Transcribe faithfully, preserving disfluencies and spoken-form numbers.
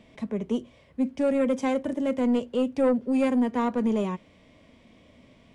രേഖപ്പെടുത്തി. വിക്ടോറിയയുടെ ചരിത്രത്തിലെ തന്നെ ഏറ്റവും ഉയർന്ന താപനിലയാണ്.